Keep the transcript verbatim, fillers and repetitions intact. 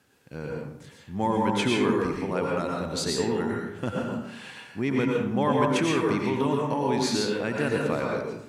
uh, more mature people, I'm not going to say older, we more mature people don't always uh, identify with.